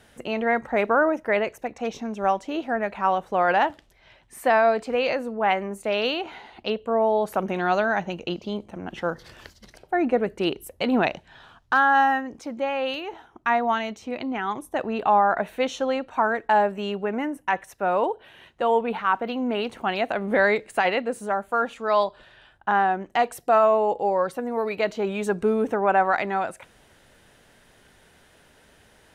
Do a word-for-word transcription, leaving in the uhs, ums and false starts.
It's Andrea Praber with Great Expectations Realty here in Ocala, Florida. So today is Wednesday, April something or other, I think eighteenth, I'm not sure. I'm very good with dates. Anyway, um, today I wanted to announce that we are officially part of the Women's Expo that will be happening May twentieth. I'm very excited. This is our first real um, expo or something where we get to use a booth or whatever. I know it's